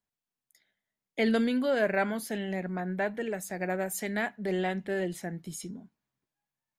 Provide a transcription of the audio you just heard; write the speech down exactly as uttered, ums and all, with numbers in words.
El Domingo de Ramos en la Hermandad de la Sagrada Cena delante del Santísimo.